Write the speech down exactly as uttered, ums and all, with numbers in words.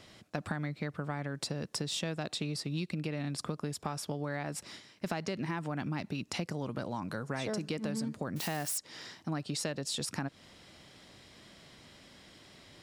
that primary care provider to, to show that to you so you can get in as quickly as possible. Whereas if I didn't have one, it might be take a little bit longer, right, sure. to get those mm-hmm. important tests. And like you said, it's just kind of